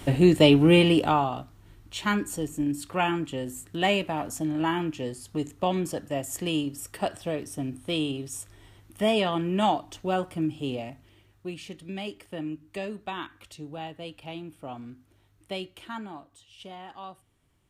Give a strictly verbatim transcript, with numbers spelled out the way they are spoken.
for who they really are. Chancers and scroungers, layabouts and loungers with bombs up their sleeves, cutthroats and thieves. They are not welcome here. We should make them go back to where they came from. They cannot share our